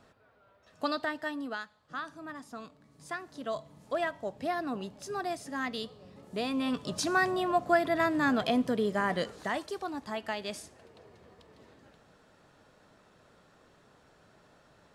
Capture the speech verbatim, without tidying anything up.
この大会にはハーフマラソン、さんキロ、親子ペアのみっつのレースがあり、例年いちまんにんを超えるランナーのエントリーがある大規模な大会です。